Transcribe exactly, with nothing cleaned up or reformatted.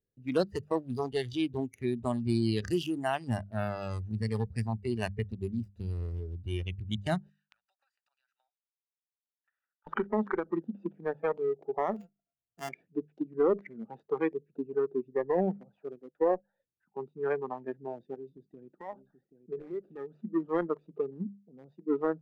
Et puis là, cette fois, vous vous engagez donc heu, dans les régionales, heu, vous allez représenter la tête de liste, heu, des Républicains. Parce que je pense que la politique, c'est une affaire de courage. Heu, je suis député du Lot, je resterai député du Lot évidemment, je rassure les votoires, je continuerai mon engagement au service de ce territoire. Mais le Lot, il a aussi besoin d'Occitanie, on a aussi besoin